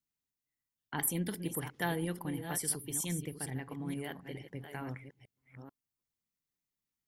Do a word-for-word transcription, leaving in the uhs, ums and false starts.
Asientos tipo estadio con espacio suficiente para la comodidad del espectador.